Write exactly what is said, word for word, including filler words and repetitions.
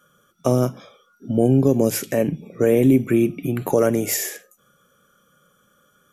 are monogamous and rarely breed in colonies.